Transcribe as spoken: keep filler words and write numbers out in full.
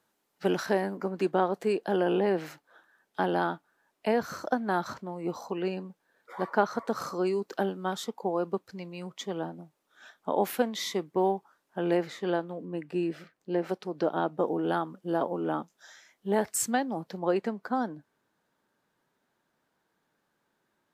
ולכן גם דיברתי על הלב, על איך אנחנו יכולים לקחת אחריות על מה שקורה בפנימיות שלנו, האופן שבו הלב שלנו מגיב, לב התודעה בעולם, לעולם, לעצמנו. אתם ראיתם כאן,